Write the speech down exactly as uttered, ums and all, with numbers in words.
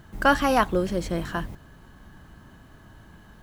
ก็แค่อยากรู้เฉยๆค่ะ